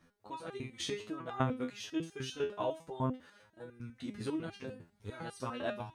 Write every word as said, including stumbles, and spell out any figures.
großartige Geschichte und da haben wir wirklich Schritt für Schritt aufbauend ähm, die Episoden erstellt. Ja. Das war halt einfach